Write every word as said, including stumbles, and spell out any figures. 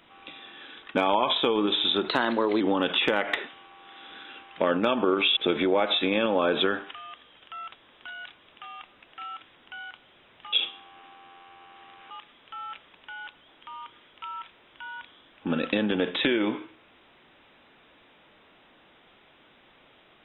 Now also, this is a time where we want to check our numbers. So if you watch the analyzer, I'm going to end in a two.